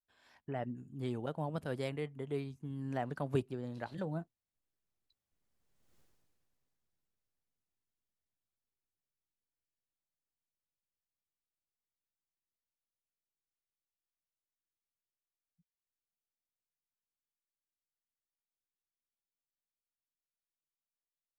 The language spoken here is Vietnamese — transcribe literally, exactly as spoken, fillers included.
Làm nhiều quá cũng không có thời gian để để đi làm cái công việc gì rảnh luôn á.